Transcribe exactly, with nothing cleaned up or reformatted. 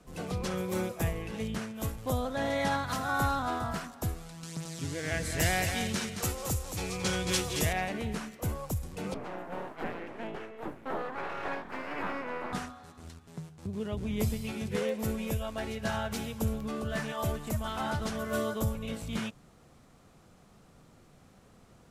Guragu yemini gibebu yegamari davi mugulani ochima domoro donisi